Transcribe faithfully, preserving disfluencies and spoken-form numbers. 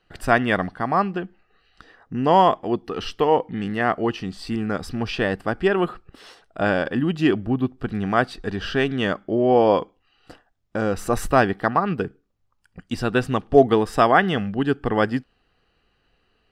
акционером команды. Но вот что меня очень сильно смущает. Во-первых, люди будут принимать решения о составе команды, и, соответственно, по голосованиям будет проводить